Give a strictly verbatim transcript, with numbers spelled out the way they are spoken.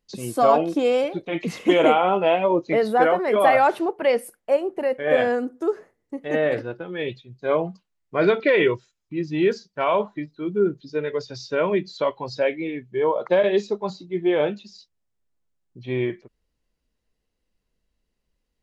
Sim, Só então que. tu tem que esperar, né? Ou tem que esperar o Exatamente, sai pior. ótimo preço. É, Entretanto. é, exatamente. Então, mas ok, eu fiz isso, tal, fiz tudo, fiz a negociação e tu só consegue ver, até esse eu consegui ver antes de